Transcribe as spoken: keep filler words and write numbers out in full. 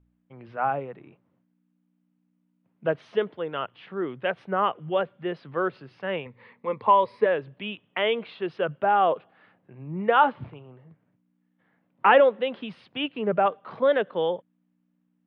anxiety. That's simply not true. That's not what this verse is saying. When Paul says, be anxious about nothing, I don't think he's speaking about clinical